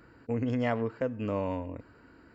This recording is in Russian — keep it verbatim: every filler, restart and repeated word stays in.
У меня выходной.